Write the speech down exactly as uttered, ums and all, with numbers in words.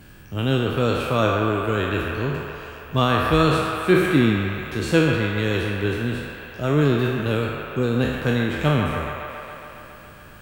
I know the first five were very difficult. My first fifteen to seventeen years in business, I really didn't know where the next penny was coming from.